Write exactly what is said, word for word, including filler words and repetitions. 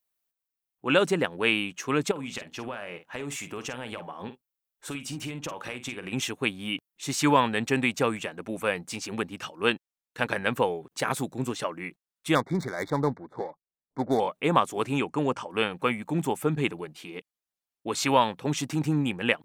我了解两位除了教育展之外，还有许多专案要忙，所以今天召开这个临时会议，是希望能针对教育展的部分进行问题讨论，看看能否加速工作效率。这样听起来相当不错。不过 Emma 昨天有跟我讨论关于工作分配的问题，我希望同时听听你们两